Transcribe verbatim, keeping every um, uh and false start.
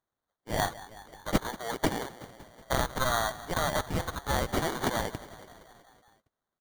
Yeah. And, uh, you know, at the end of the day, it is like,